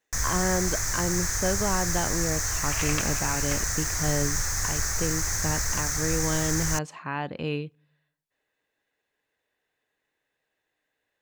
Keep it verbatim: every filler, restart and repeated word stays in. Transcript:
And I'm so glad that we are talking about it because I think that everyone has had a